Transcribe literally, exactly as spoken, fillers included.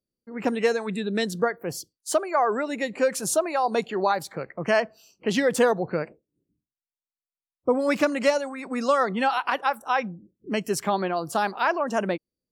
we come together and we do the men's breakfast. Some of y'all are really good cooks, and some of y'all make your wives cook, okay? Because you're a terrible cook. But when we come together, we, we learn. You know, I, I, I make this comment all the time. I learned how to make